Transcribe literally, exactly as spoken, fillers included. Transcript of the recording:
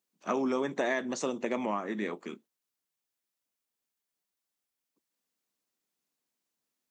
او لو انت قاعد مثلا تجمع عائلي او كده.